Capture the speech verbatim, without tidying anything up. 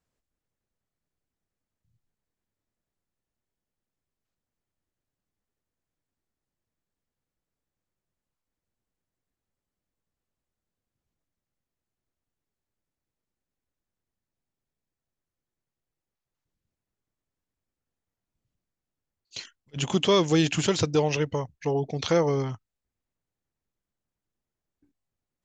Du coup, toi, voyager tout seul, ça te dérangerait pas. Genre, au contraire, euh,